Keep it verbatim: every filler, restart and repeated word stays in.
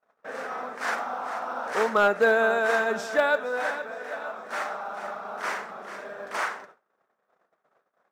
اومده شب